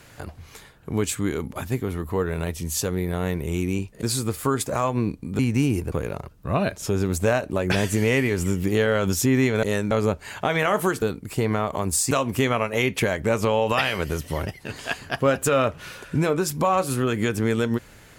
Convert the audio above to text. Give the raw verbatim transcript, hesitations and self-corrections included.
which we I think it was recorded in nineteen seventy-nine, eighty. This was the first album, the C D that played on. Right. So it was that, like nineteen eighty was the, the era of the C D. And that was a, I mean, our first that came out on C D album came out on eight track. That's how old I am at this point. But, uh, no, this Boz was really good to me.